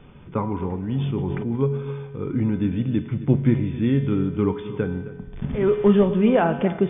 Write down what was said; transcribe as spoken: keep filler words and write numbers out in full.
Tarbes aujourd'hui se retrouve une des villes les plus paupérisées de, de l'Occitanie. Et aujourd'hui, à quelques